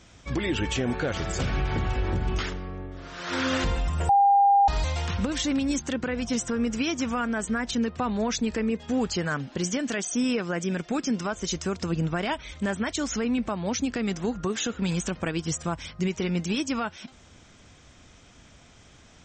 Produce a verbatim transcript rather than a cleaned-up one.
Ближе, чем кажется. Бывшие министры правительства Медведева назначены помощниками Путина. Президент России Владимир Путин двадцать четвёртого января назначил своими помощниками двух бывших министров правительства Дмитрия Медведева